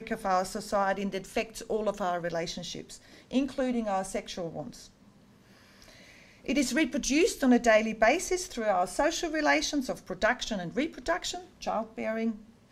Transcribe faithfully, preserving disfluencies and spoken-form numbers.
of our society and it affects all of our relationships, including our sexual ones. It is reproduced on a daily basis through our social relations of production and reproduction, childbearing,